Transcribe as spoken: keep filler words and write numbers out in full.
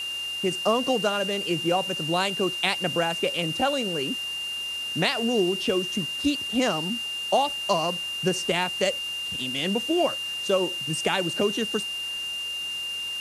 His uncle Donovan is the offensive line coach at Nebraska, and tellingly, Matt Rhule chose to keep him off of the staff that came in before. So this guy was coaching for